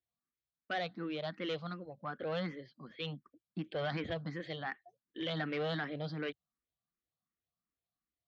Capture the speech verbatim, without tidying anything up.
para que hubiera teléfono como cuatro veces o cinco, y todas esas veces el, el amigo del ajeno se lo